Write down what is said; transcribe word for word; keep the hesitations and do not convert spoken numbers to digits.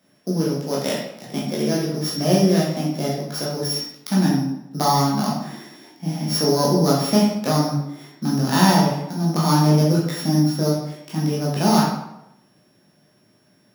oro på det. Jag tänkte det gör det hos mig och jag tänkte också hos ja, men, barn och eh, så oavsett om man då är om man barn eller vuxen så kan det vara bra